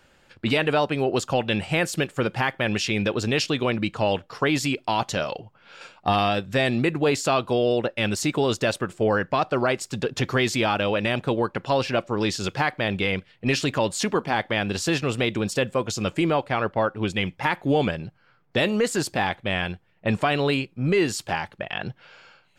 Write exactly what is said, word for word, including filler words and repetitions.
began developing what was called an enhancement for the Pac-Man machine that was initially going to be called Crazy Otto. Uh, then Midway saw gold, and the sequel is desperate for it, bought the rights to, to Crazy Otto, and Namco worked to polish it up for release as a Pac-Man game, initially called Super Pac-Man. The decision was made to instead focus on the female counterpart, who was named Pac-Woman, then Missus Pac-Man, and finally Miz Pac-Man.